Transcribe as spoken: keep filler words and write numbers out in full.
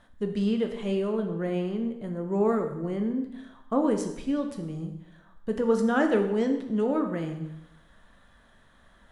The beat of hail and rain and the roar of wind always appealed to me, but there was neither wind nor rain.